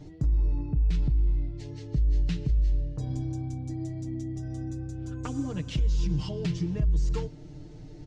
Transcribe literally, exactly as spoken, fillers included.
I wanna kiss you, hold you, never scope.